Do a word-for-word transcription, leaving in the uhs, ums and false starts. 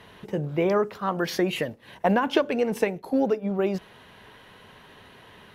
to their conversation and not jumping in and saying, cool that you raised